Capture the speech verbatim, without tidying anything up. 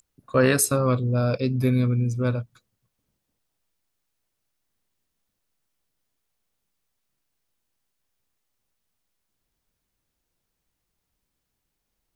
كويسة ولا ايه الدنيا بالنسبة لك؟